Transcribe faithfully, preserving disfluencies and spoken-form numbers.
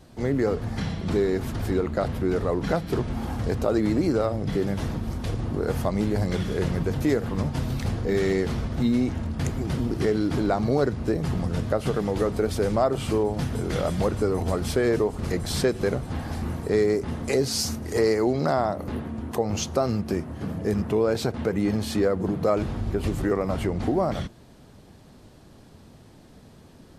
La familia de Fidel Castro y de Raúl Castro está dividida, tiene familias en el, en el destierro, ¿no? Eh, y el, la muerte, como en el caso de remolcado el trece de marzo, la muerte de los balseros, etcétera, eh, es eh, una constante en toda esa experiencia brutal que sufrió la nación cubana.